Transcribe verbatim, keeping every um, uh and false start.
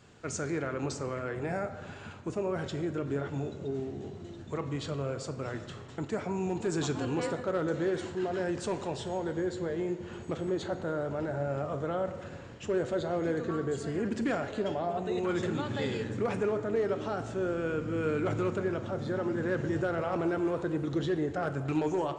صغيرة على مستوى عينها، وثم واحد شهيد ربي يرحمه وربي ان شاء الله يصبر عيلته. نتاعهم ممتازه جدا، مستقره لاباس، معناها يتسون كونسيون لاباس واعيين، ما فماش حتى معناها اضرار، شويه فجعه ولكن لاباس. هي بالطبيعه حكينا معاهم، ولكن الوحده الوطنيه للابحاث الوحده الوطنيه للابحاث في جرائم الارهاب، الاداره العامه للامن الوطني بالجرجاني تعهدت بالموضوع